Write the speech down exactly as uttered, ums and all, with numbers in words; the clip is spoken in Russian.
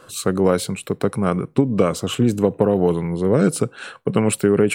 Согласен, что так надо. Тут, да, сошлись два паровоза, называется, потому что еврей